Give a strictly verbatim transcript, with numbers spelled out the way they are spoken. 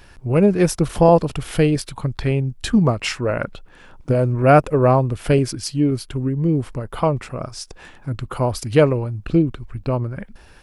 When it is the fault of the face to contain too much red, then red around the face is used to remove by contrast and to cause the yellow and blue to predominate.